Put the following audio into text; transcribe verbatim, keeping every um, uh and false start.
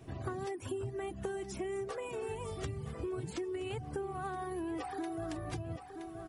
आधी मैं तुझ में, मुझ में तो आधा।